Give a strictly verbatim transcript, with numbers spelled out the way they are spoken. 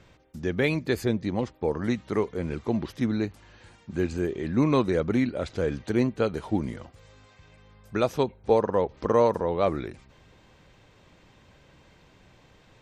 de veinte céntimos por litro en el combustible desde el uno de abril hasta el treinta de junio. Plazo prorrogable.